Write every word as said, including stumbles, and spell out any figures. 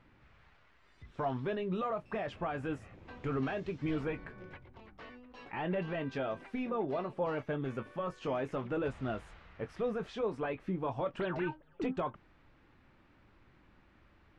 From winning lot of cash prizes to romantic music and adventure, Fever one oh four F M is the first choice of the listeners. Exclusive shows like Fever Hot twenty, TikTok